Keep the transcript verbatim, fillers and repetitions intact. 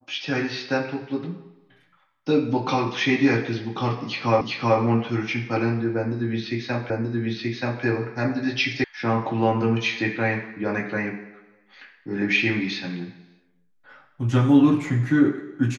İşte yani sistem topladım. Tabii bu kart şey diyor herkes, bu kart iki K iki K monitör için falan diyor. Bende de bin seksen bende de bin seksen p var. Hem de de çift ek- şu an kullandığımı çift ekran yap, yan ekran yap. Öyle bir şey mi giysem dedim. Hocam olur çünkü